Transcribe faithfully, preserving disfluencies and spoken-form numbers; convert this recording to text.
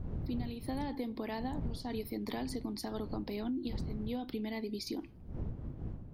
Finalizada la temporada, Rosario Central se consagró campeón y ascendió a Primera División.